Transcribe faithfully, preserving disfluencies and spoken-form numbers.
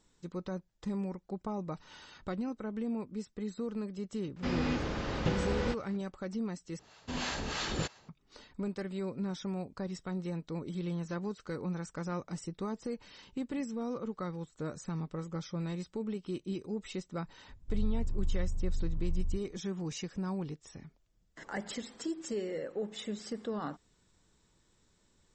Депутат Тимур Купалба поднял проблему беспризорных детей в городе и заявил о необходимости. В интервью нашему корреспонденту Елене Заводской он рассказал о ситуации и призвал руководство самопровозглашенной республики и общества принять участие в судьбе детей, живущих на улице. Очертите общую ситуацию.